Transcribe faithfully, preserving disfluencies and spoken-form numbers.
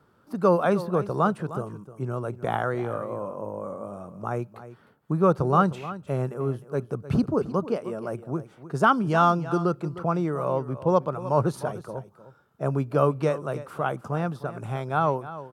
To go, I used to go to lunch with them, you know, like Barry or, or, or uh, Mike. We go to lunch, and it was like the people would look at you like, because I'm young, good-looking twenty-year-old. We pull up on a motorcycle, and we go get like fried clams or something and hang out.